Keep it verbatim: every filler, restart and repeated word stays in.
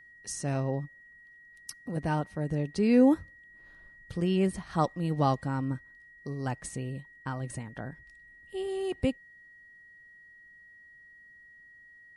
So without further ado, please help me welcome Lexi Alexander. Eep.